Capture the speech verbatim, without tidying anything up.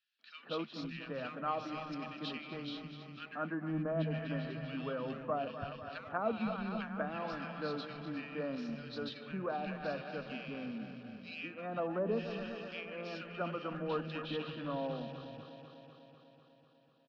coaching staff, and obviously it's going to change under new management, if you will, but how do you balance those two things, those two aspects of the game, the analytics and some of the more traditional